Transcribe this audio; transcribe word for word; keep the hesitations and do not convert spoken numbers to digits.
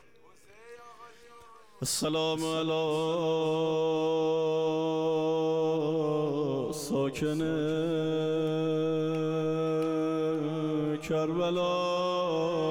السلام على ساکن کربلا.